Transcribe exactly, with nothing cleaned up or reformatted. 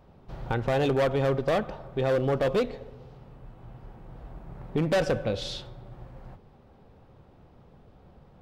And finally, what we have to thought? We have one more topic, interceptors.